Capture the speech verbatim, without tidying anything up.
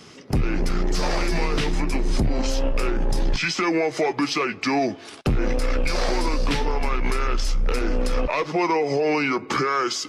Ay, tie my hair for the fools. Ay, she said one for a bitch I do. Ay, you put a gun on my mans. Ay, I put a hole in your parents.